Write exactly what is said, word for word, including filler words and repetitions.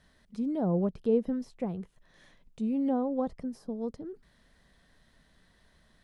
Do you know what gave him strength? Do you know what consoled him?